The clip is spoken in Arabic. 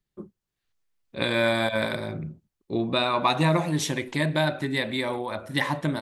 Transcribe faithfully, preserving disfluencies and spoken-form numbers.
آه، وب- وبعديها اروح للشركات بقى، ابتدي ابيعه، ابتدي حتى